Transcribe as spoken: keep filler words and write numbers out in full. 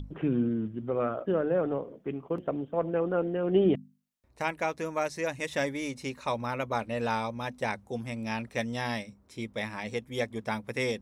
คือแบบว่าเชื่อแล้วเนาะเป็นคนซ้ำซ้อนแนวนั้นแนวนี้ท่านกล่าวถึงว่าเชื้อ เอช ไอ วี ที่เข้ามาระบาดในลาวมาจากกลุ่มแรงงานเคลื่อนย้ายที่ไปหาเฮ็ดเวียกอยู่ต่างประเทศ